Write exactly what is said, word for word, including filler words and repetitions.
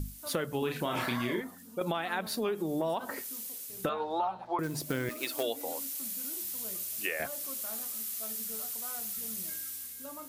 so bullish one for you. But my absolute lock, the lock wooden spoon, is Hawthorn. Yeah.